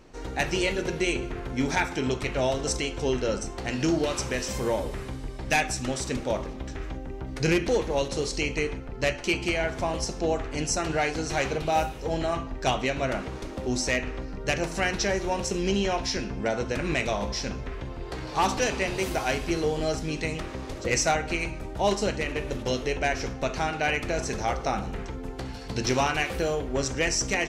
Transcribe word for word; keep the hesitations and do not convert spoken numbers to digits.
At the end of the day, you have to look at all the stakeholders and do what's best for all. That's most important. The report also stated that K K R found support in Sunrisers Hyderabad owner Kavya Maran, who said that her franchise wants a mini auction rather than a mega auction. After attending the I P L owners meeting, S R K also attended the birthday bash of Pathaan director Siddharth Anand. The Jawan actor was dressed casually